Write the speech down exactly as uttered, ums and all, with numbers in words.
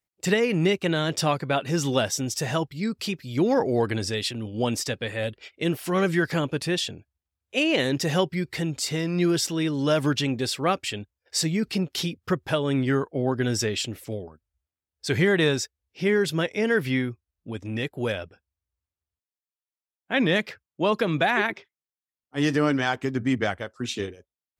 Today, Nick and I talk about his lessons to help you keep your organization one step ahead in front of your competition, and to help you continuously leveraging disruption so you can keep propelling your organization forward. So here it is. Here's my interview with Nick Webb. Hi, Nick. Welcome back. How you doing, Matt? Good to be back. I appreciate it.